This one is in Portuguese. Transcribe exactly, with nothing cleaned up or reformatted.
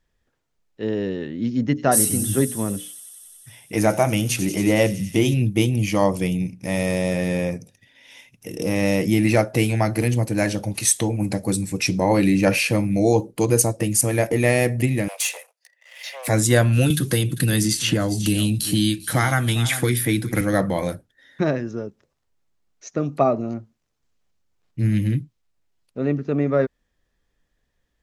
É, e, e detalhe, ele tem Sim. dezoito anos. Exatamente, ele ele é bem, bem jovem, é, é, e ele já tem uma grande maturidade, já conquistou muita coisa no futebol, ele já chamou toda essa atenção, ele, é- ele é brilhante. Fazia muito tempo que não existia alguém que claramente foi feito para jogar bola. É, exato. Estampado, né? Uhum. Eu lembro também, vai.